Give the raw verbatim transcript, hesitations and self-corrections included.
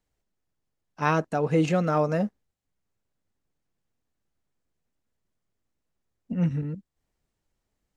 Ah, tá, o regional, né? Uhum.